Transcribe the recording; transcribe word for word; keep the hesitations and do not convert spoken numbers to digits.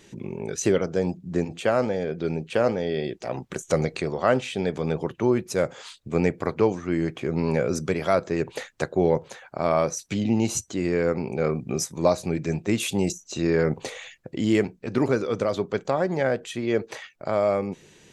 сєвєродонеччани, донеччани, там представники Луганщини, вони гуртуються, вони продовжують зберігати таку а, спільність, власну ідентичність. І друге одразу питання, чи а,